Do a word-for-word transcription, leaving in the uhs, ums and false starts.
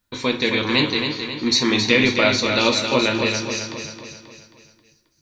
Fue anteriormente un cementerio para soldados holandeses.